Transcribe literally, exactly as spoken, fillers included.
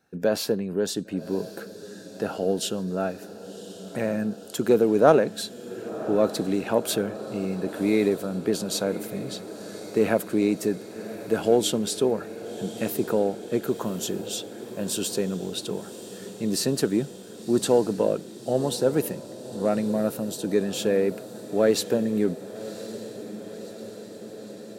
the best-selling recipe book, The Wholesome Life. And together with Alex, who actively helps her in the creative and business side of things, they have created The Wholesome Store, an ethical, eco-conscious, and sustainable store. In this interview, we talk about almost everything. Running marathons to get in shape, why spending your